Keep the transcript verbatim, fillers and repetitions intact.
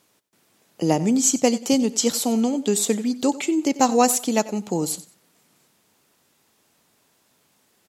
La municipalité ne tire son nom de celui d'aucune des paroisses qui la composent.